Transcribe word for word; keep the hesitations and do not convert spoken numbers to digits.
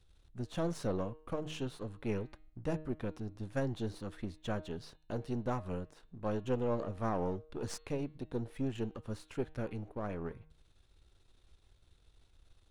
The Chancellor, conscious of guilt, deprecated the vengeance of his judges and endeavored, by a general avowal, to escape the confusion of a stricter inquiry.